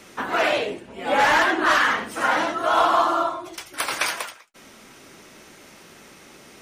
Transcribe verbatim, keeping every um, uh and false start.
会圆满成功。